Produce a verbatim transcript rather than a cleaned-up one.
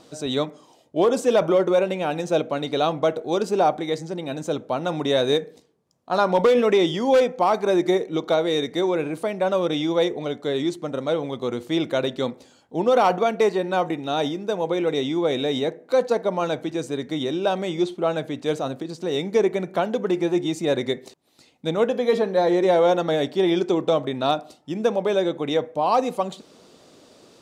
செய்யும். ஒரு சில ப்ளோட்வேரை நீங்கள் அன்இன்ஸ்டால் பண்ணிக்கலாம், பட் ஒரு சில அப்ளிகேஷன்ஸை நீங்கள் அன்இன்ஸ்டால் பண்ண முடியாது. ஆனால் மொபைலினுடைய யூஐ பார்க்குறதுக்கு லுக்காகவே இருக்குது. ஒரு ரிஃபைண்டான ஒரு யூஐ உங்களுக்கு யூஸ் பண்ணுற மாதிரி உங்களுக்கு ஒரு ஃபீல் கிடைக்கும். இன்னொரு அட்வான்டேஜ் என்ன அப்படின்னா, இந்த மொபைலுடைய யூஐயில் எக்கச்சக்கமான ஃபீச்சர்ஸ் இருக்குது. எல்லாமே யூஸ்ஃபுல்லான ஃபீச்சர்ஸ். அந்த ஃபீச்சர்ஸில் எங்கே இருக்குன்னு கண்டுபிடிக்கிறதுக்கு ஈஸியாக இருக்குது. இந்த நோட்டிஃபிகேஷன் ஏரியாவை நம்ம கீழே இழுத்து விட்டோம் அப்படின்னா இந்த மொபைலில் இருக்கக்கூடிய பாதி ஃபங்க்ஷன்